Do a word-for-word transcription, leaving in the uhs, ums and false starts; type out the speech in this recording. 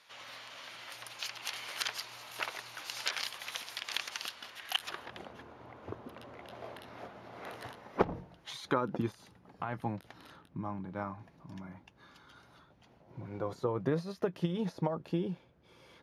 Just got this iPhone mounted down on my window. So this is the key, smart key